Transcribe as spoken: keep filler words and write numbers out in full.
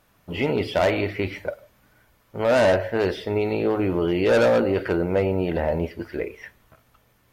Werǧin yesɛa yir tikta, neɣ ahat ad as-nini ur yebɣi ara ad yexdem ayen yelhan i tutlayt.